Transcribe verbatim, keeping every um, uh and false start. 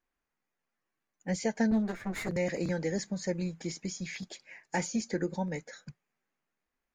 Un certain nombre de fonctionnaires ayant des responsabilités spécifiques assistent le grand maître.